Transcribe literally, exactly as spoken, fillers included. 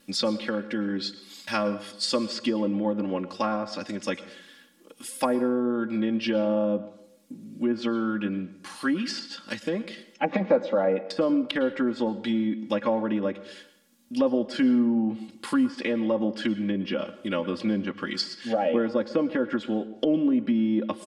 And some characters have some skill in more than one class. I think it's like fighter, ninja, wizard, and priest, I think. I think that's right. Some characters will be like already like level two priest and level two ninja, you know, those ninja priests. Right. Whereas like some characters will only be a